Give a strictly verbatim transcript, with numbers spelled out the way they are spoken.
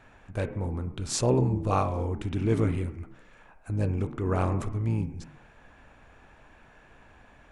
At that moment, a solemn vow to deliver him, and then looked around for the means.